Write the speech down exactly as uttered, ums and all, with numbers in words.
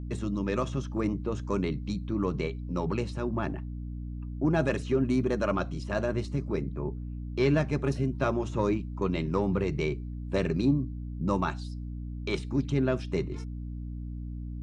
de sus numerosos cuentos con el título de Nobleza Humana. Una versión libre dramatizada de este cuento es la que presentamos hoy con el nombre de Fermín no más. Escúchenla ustedes.